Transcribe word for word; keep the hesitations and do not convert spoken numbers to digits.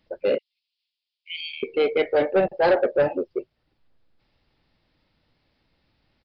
que, que, que puedes pensar o que puedes decir.